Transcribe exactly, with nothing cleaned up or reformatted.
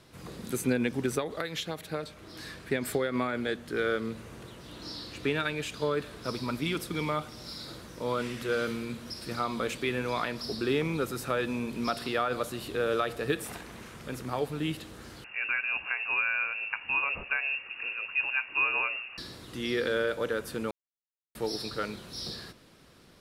das eine, eine gute Saugeigenschaft hat. Wir haben vorher mal mit ähm, Späne eingestreut, da habe ich mal ein Video zu gemacht. Und ähm, wir haben bei Späne nur ein Problem, das ist halt ein Material, was sich äh, leicht erhitzt, wenn es im Haufen liegt. Die äh, Euterentzündung vorrufen können.